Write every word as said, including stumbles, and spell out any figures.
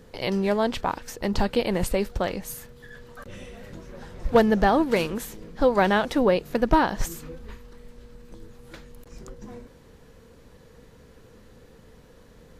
in your lunchbox and tuck it in a safe place. When the bell rings, he'll run out to wait for the bus.